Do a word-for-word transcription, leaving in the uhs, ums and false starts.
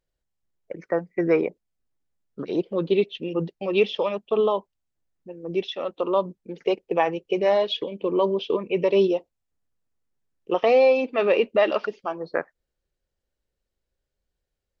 التنفيذية. بقيت مديرة مد- مدير شؤون الطلاب. من مدير شؤون الطلاب مسكت بعد كده شؤون طلاب وشؤون إدارية، لغاية ما بقيت بقى الأوفيس مانجر.